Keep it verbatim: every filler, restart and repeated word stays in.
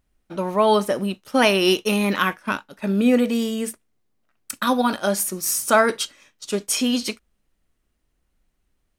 the roles that we play in our co- communities. I want us to search strategically